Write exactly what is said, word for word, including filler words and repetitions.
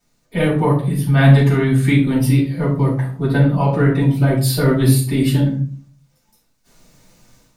Airport is mandatory frequency airport with an operating flight service station.